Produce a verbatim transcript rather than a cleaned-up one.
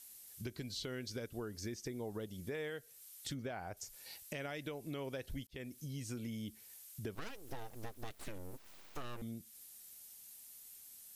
the concerns that were existing already there to that. And I don't know that we can easily divide the, the, the two. Um,